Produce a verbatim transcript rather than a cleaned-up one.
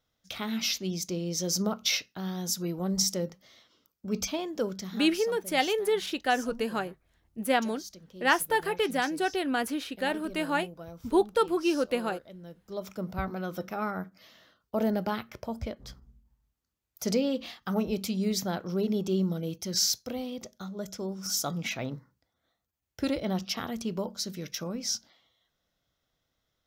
cash these days as much as we once did. We tend though to have বিভিন্ন চ্যালেঞ্জের শিকার হতে হয়, যেমন রাস্তাঘাটে যানজটের মাঝে শিকার হতে হয়, ভুক্তভোগী হতে হয়, or in a back pocket. Today, I want you to use that rainy day money to spread a little sunshine. Put it in a charity box of your choice.